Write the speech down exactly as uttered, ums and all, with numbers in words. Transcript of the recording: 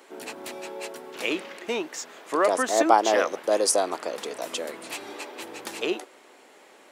Eight pinks for a pursuit challenge. Everybody knows that the bet is done. I'm not going to do that joke. Eight